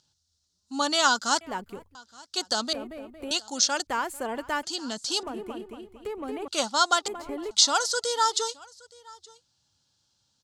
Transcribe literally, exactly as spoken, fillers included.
મને આઘાત લાગ્યો કે તમે તે કુશળતા સરળતાથી નથી મળતી તે મને કહેવા માટે છેલ્લી ક્ષણ સુધી રાહ જોઈ.